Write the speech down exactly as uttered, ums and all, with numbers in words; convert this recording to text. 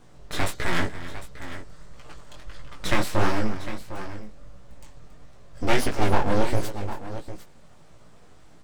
Just Pat. Just fine. Basically what we're looking for.